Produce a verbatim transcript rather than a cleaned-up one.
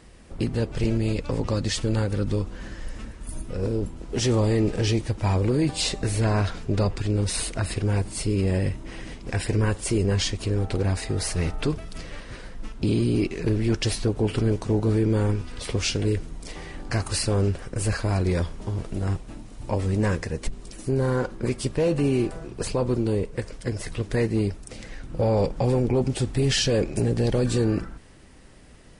i da primi ovogodišnju nagradu Živojin Žika Pavlović za doprinos afirmacije, afirmaciji naše kinematografije u svetu. I juče ste u kulturnim krugovima slušali kako se on zahvalio na ovoj nagradi. Na Wikipediji, slobodnoj enciklopediji, o ovom glumcu piše da je rođen